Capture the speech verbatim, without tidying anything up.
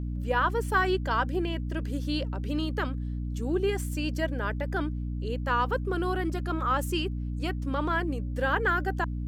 व्यावसायिकाभिनेतृभिः अभिनीतं Julius सीजर् नाटकम् एतावत् मनोरञ्जकम् आसीत् यत् मम निद्रा नागता।